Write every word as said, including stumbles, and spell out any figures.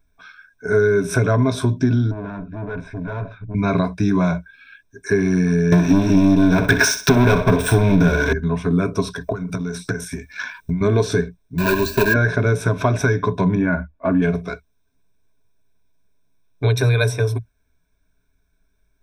eh, será más útil la diversidad narrativa eh, y la textura profunda en los relatos que cuenta la especie. No lo sé. Me gustaría dejar esa falsa dicotomía abierta. Muchas gracias.